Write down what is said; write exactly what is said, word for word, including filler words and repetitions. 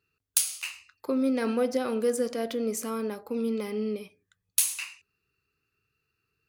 Kumi na moja ongeza tatu ni sawa na kumi na nne.